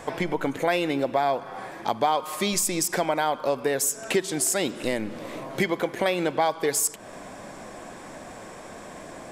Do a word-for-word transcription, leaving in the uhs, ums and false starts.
People complaining about about feces coming out of their kitchen sink, and people complaining about their skin.